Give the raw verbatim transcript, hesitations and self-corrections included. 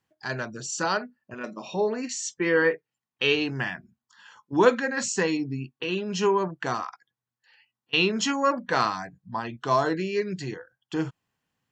and of the Son, and of the Holy Spirit. Amen. We're going to say the angel of God. Angel of God, my guardian dear, to